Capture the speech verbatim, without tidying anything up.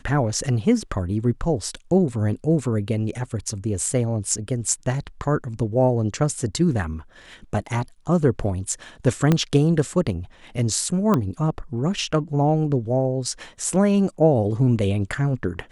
Powys and his party repulsed over and over again the efforts of the assailants against that part of the wall entrusted to them, but at other points the French gained a footing, and swarming up rushed along the walls, slaying all whom they encountered,